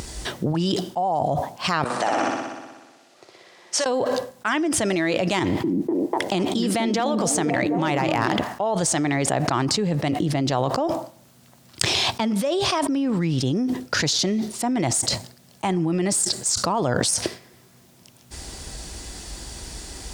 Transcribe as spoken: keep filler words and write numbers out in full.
We all have them. So I'm in seminary, again, an evangelical seminary, might I add. All the seminaries I've gone to have been evangelical. And they have me reading Christian feminist and womanist scholars.